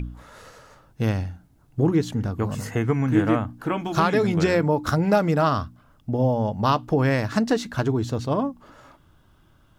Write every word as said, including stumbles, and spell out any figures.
예, 모르겠습니다. 그거는. 역시 세금 문제라. 그, 그런 부분이 가령 이제 거예요. 뭐 강남이나 뭐 마포에 한 채씩 가지고 있어서